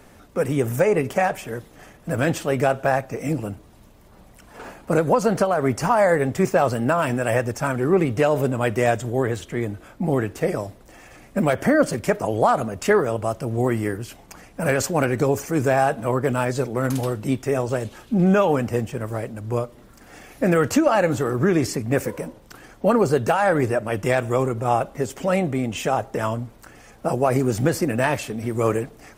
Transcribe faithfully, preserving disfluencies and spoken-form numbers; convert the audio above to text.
but he evaded capture and eventually got back to England. But it wasn't until I retired in two thousand nine that I had the time to really delve into my dad's war history in more detail. And my parents had kept a lot of material about the war years, and I just wanted to go through that and organize it, learn more details. I had no intention of writing a book. And there were two items that were really significant. One was a diary that my dad wrote about his plane being shot down uh, while he was missing in action. He wrote it.